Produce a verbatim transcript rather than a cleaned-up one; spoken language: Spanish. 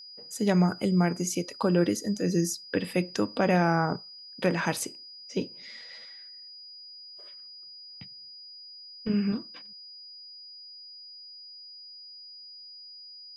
Se llama El mar de siete colores, entonces es perfecto para relajarse, ¿sí? Ujú.